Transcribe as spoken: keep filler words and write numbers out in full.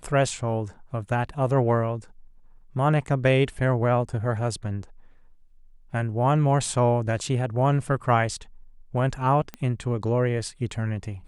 threshold of that other world, Monica bade farewell to her husband, and one more soul that she had won for Christ went out into a glorious eternity.